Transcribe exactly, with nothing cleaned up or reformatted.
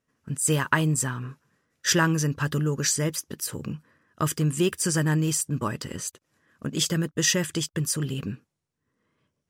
und sehr einsam. Schlangen sind pathologisch selbstbezogen, auf dem Weg zu seiner nächsten Beute ist und ich damit beschäftigt bin zu leben.